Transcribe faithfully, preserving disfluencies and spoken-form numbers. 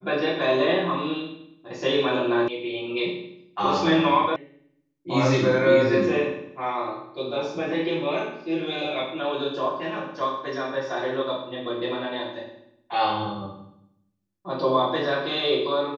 बजे पहले हम ऐसे ही मतलब नानी पियेंगे। उसमें हाँ। नौ बजे और इजी फिर इजी। जैसे, हाँ तो दस बजे के बाद फिर अपना वो जो चौक है ना, चौक पे जहाँ पे सारे लोग अपने बर्थडे मनाने आते हैं, हाँ हाँ हाँ। हाँ तो वहाँ पे जाके एक और